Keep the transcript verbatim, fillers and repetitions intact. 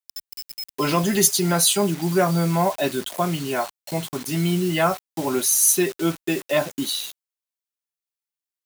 Aujourd'hui, l'estimation du gouvernement est de trois milliards, contre dix milliards pour le C E P R I.